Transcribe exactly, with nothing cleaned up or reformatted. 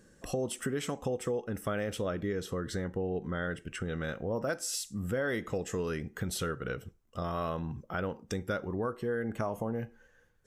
holds traditional cultural and financial ideas, for example, marriage between a man. Well, that's very culturally conservative. Um, I don't think that would work here in California.